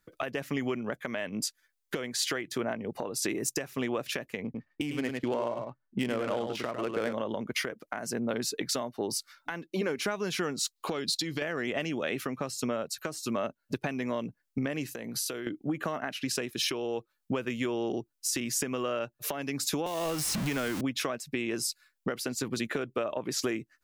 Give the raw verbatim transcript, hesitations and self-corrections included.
I definitely wouldn't recommend going straight to an annual policy. It's definitely worth checking, even, even if you are, you know, you know an older, older traveler, traveler going on a longer trip, as in those examples. And, you know, travel insurance quotes do vary anyway from customer to customer, depending on many things. So we can't actually say for sure whether you'll see similar findings to ours. You know, we try to be as representative as we could, but obviously